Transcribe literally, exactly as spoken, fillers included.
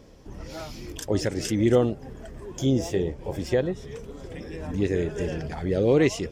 Hoy se recibieron quince oficiales, diez de, de aviadores y